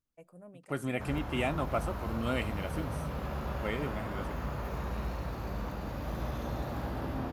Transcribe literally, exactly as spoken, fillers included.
económica, Pues mira sí. que mi tía no pasó por nueve generaciones. Fue de una generación.